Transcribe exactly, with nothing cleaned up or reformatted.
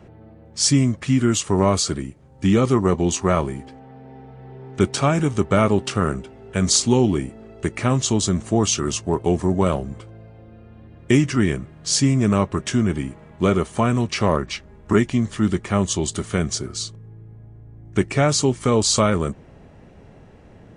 Seeing Peter's ferocity, the other rebels rallied. The tide of the battle turned, and slowly, the council's enforcers were overwhelmed. Adrian, seeing an opportunity, led a final charge, breaking through the council's defenses. The castle fell silent,